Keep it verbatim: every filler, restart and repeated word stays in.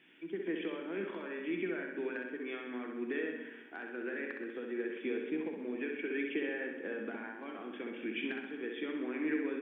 اینکه فشارهای خارجی که بر دولت میانمار بوده از نظر اقتصادی و سیاسی خب موجب شده که به هر حال آنگ سان سوچی نقش بسیار مهمی رو بازی